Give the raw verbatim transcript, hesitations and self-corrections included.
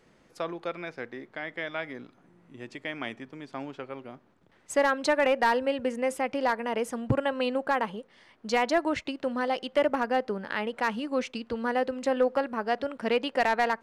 चालू करण्यासाठी काय काय लागेल ह्याची काही माहिती तुम्ही सांगू शकाल का? सर, आमच्याकडे दाल मिल बिझनेससाठी लागणारे संपूर्ण मेनू कार्ड आहे. ज्या ज्या गोष्टी तुम्हाला इतर भागातून आणि काही गोष्टी तुम्हाला तुमच्या लोकल भागातून खरेदी कराव्या लागतात